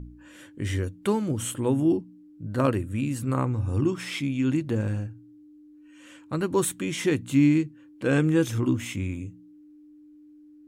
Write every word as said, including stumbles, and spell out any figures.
že tomu slovu dali význam hluší lidé, anebo spíše ti téměř hluší.